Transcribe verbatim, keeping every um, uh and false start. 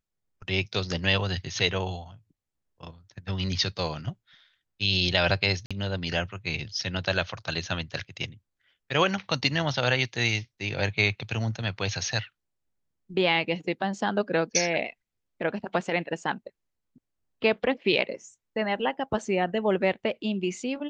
proyectos de nuevo, desde cero, o desde un inicio todo, ¿no? Y la verdad que es digno de admirar porque se nota la fortaleza mental que tiene. Pero bueno, continuemos. Ahora yo te, te digo, a ver qué, qué pregunta me puedes hacer. Bien, que estoy pensando, creo que, creo que esta puede ser interesante. ¿Qué prefieres? ¿Tener la capacidad de volverte invisible